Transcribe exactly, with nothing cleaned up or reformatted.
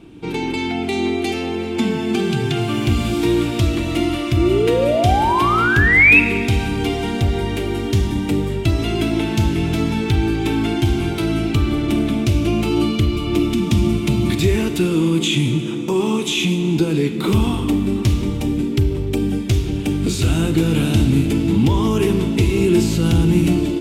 Где-то очень, очень далеко, за горами, морем и лесами,